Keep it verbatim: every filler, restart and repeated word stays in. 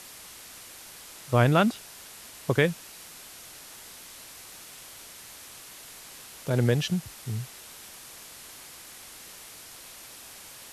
Rheinland? Okay. Deine Menschen? Hm.